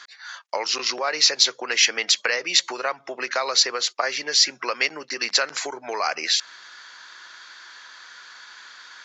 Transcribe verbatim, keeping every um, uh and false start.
Els usuaris sense coneixements previs podran publicar les seves pàgines simplement utilitzant formularis.